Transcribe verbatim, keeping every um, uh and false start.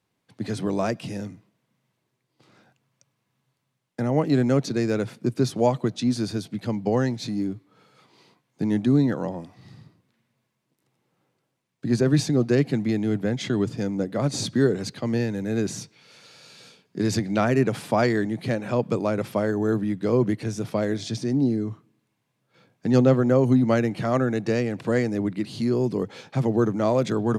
because we're like him. And I want you to know today that if, if this walk with Jesus has become boring to you, then you're doing it wrong. Because every single day can be a new adventure with him, that God's Spirit has come in and it is it has ignited a fire, and you can't help but light a fire wherever you go because the fire is just in you. And you'll never know who you might encounter in a day and pray and they would get healed or have a word of knowledge or a word